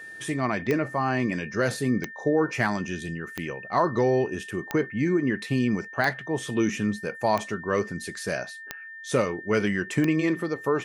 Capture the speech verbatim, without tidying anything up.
on identifying and addressing the core challenges in your field. Our goal is to equip you and your team with practical solutions that foster growth and success. So, whether you're tuning in for the first